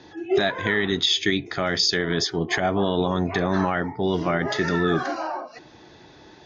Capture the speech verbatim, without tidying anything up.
that Heritage streetcar service will travel along Del Mar Boulevard to the Loop.